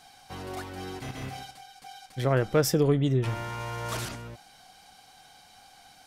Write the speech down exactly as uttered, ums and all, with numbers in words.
Genre, il n'y a pas assez de rubis déjà.